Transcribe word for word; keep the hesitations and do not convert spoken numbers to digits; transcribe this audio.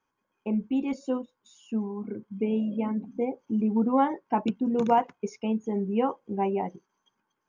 Empire Surveillance liburuan kapitulu bat eskaintzen dio gaiari.